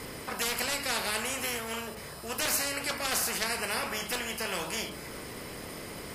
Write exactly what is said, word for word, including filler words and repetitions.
देख लें कागानी दे उन उधर से इनके पास तो शायद ना बीतल बीतल होगी,